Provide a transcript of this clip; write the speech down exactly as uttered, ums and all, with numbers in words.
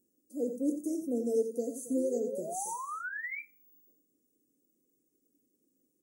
Rhoi bwydydd mewn oergell neu rewgell.